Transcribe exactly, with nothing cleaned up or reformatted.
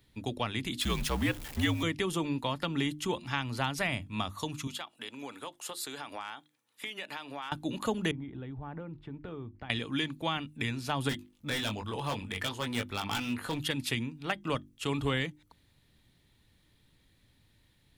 Cục Quản lý Thị trường cho biết, nhiều người tiêu dùng có tâm lý chuộng hàng giá rẻ mà không chú trọng đến nguồn gốc xuất xứ hàng hóa. Khi nhận hàng hóa cũng không đề nghị lấy hóa đơn chứng từ, tài liệu liên quan đến giao dịch. Đây là một lỗ hổng để các doanh nghiệp làm ăn không chân chính, lách luật, trốn thuế.